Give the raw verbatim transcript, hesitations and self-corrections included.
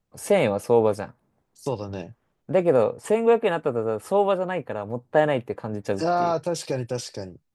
せんえんは相場じゃん。そうだね。だけど、せんごひゃくえんになったら相場じゃないからもったいないって感じちゃうっていう。ああ、確かに確かに。